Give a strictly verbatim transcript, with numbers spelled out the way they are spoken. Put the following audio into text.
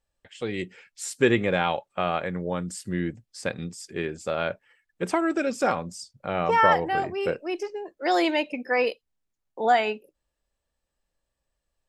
actually spitting it out uh, in one smooth sentence is uh, it's harder than it sounds. Uh, yeah, probably, no, we but... we didn't really make a great like